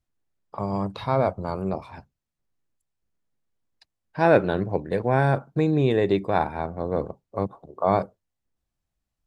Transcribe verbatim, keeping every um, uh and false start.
อ๋อถ้าแบบนั้นเหรอครับถ้าแบบนั้นผมเรียกว่าไม่มีเลยดีกว่าครับเพราะแบบเออผมก็